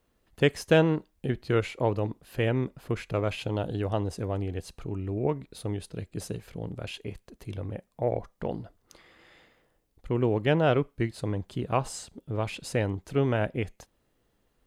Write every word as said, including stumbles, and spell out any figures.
Texten utgörs av de fem första verserna i Johannes evangeliets prolog som just sträcker sig från vers ett till och med arton. Prologen är uppbyggd som en kiasm vars centrum är ett